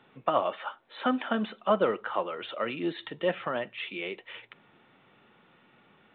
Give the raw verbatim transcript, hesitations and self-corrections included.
buff, sometimes other colors are used to differentiate